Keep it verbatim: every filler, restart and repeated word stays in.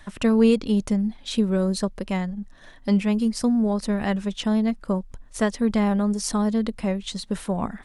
After we had eaten, she rose up again, and drinking some water out of a china cup, sat her down on the side of the couch as before.